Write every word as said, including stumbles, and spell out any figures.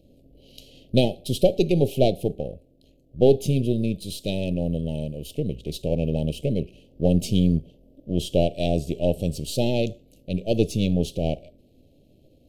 Now, to start the game of flag football, both teams will need to stand on the line of scrimmage. They start on the line of scrimmage. One team will start as the offensive side, and the other team will start